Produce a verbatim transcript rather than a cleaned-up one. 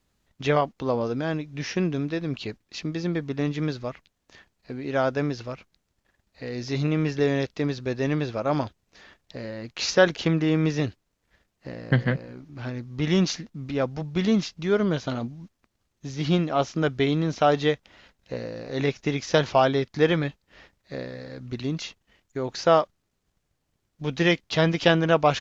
Cevap bulamadım. Yani düşündüm, dedim ki şimdi bizim bir bilincimiz var, e, bir irademiz var, e, zihnimizle yönettiğimiz bedenimiz var ama e, kişisel kimliğimizin, Hı hı. Eee, hani bilinç, ya bu bilinç diyorum ya sana, bu zihin aslında beynin sadece eee, elektriksel faaliyetleri mi, eee, bilinç, yoksa bu direkt kendi kendine başka